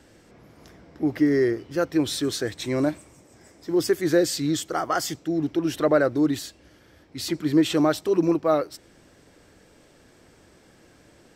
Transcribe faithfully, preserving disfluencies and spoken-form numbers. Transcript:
Porque já tem o seu certinho, né? Se você fizesse isso, travasse tudo, todos os trabalhadores, e simplesmente chamasse todo mundo para